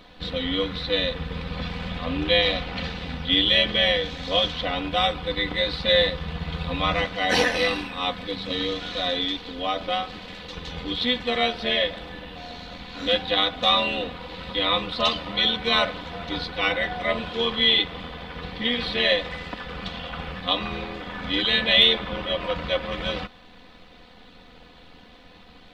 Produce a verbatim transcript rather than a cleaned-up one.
सहयोग से हमने जिले में बहुत शानदार तरीके से हमारा कार्यक्रम आपके सहयोग से आयोजित हुआ था। उसी तरह से मैं चाहता हूं कि हम सब मिलकर इस कार्यक्रम को भी फिर से हम जिले नहीं पूरे मध्य प्रदेश